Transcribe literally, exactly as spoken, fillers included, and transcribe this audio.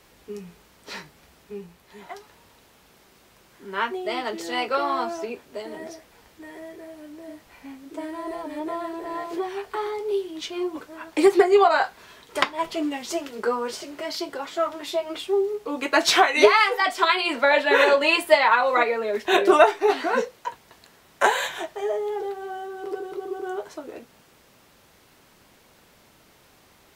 Not then go see then. I need you. It's many wanna. Sing, sing, go, sing, sing, go, sing, sing, sing. We'll get that Chinese. Yes, that Chinese version. Release it. I will write your lyrics for you. So good.